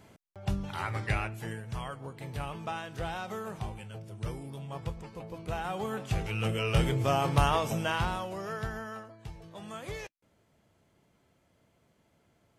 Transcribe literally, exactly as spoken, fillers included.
I'm a God-fearing, hard-working combine driver, hogging up the road on my p-p-p-plower, chugga-lugga-lugging five miles an hour.